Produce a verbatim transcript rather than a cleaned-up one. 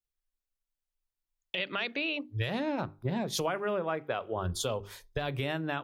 It might be. Yeah, yeah. So I really like that one. So again, that